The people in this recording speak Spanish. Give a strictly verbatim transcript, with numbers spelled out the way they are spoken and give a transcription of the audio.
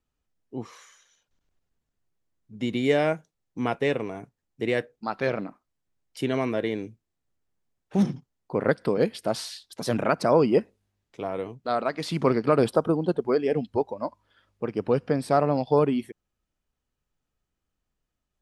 Uf, diría materna. Diría Materna. chino mandarín. Uf, correcto, ¿eh? Estás, estás en racha hoy, ¿eh? Claro. La verdad que sí, porque claro, esta pregunta te puede liar un poco, ¿no? Porque puedes pensar a lo mejor y dices,